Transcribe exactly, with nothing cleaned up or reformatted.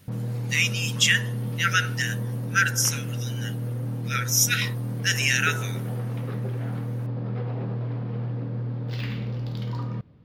D ayen i yeǧǧan niɣ-am-d mi ara d-ssawḍen ɣer ṣṣeḥ ad yerr aḍar.